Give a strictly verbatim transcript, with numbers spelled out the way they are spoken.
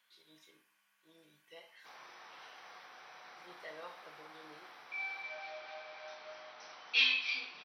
J'ai laissé le militaire. Il est alors abandonné.